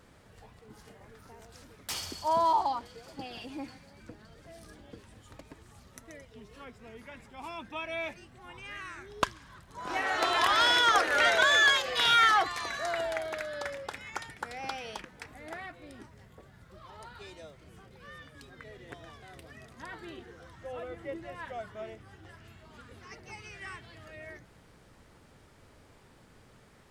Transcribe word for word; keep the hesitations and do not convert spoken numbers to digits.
Oh, hey. You guys go home, buddy. Yeah. Oh, come on now. Great. Hey, happy. Happy. Go, let's get this guy, buddy. I get it up.